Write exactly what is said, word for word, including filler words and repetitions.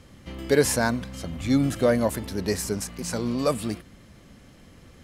Bit of sand, some dunes going off into the distance. It's a lovely